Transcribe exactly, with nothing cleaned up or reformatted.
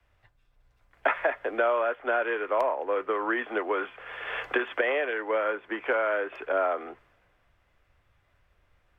No, that's not it at all. The, the reason it was disbanded was because um,